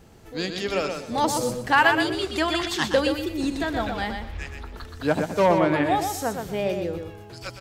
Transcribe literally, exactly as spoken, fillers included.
Vem aqui, brother. Nossa, o cara nem me deu lentidão infinita, não, né? Já toma, né? Nossa, velho.